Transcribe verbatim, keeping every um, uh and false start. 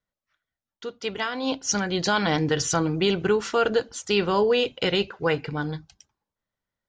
Tutti i brani sono di Jon Anderson, Bill Bruford, Steve Howe e Rick Wakeman.